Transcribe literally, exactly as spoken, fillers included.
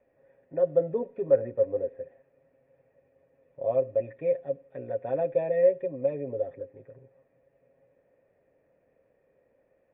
न बंदूक की मर्जी पर मुनहसर है, और बल्कि अब अल्लाह ताला कह रहे हैं कि मैं भी मुदाखलत नहीं करूँगा।